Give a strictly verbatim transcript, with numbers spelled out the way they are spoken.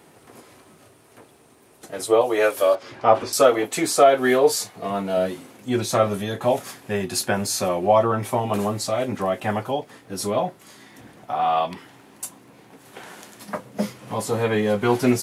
as well. We have uh, off the side, we have two side reels on uh, either side of the vehicle. They dispense uh, water and foam on one side and dry chemical as well. Um, also have a uh, built-in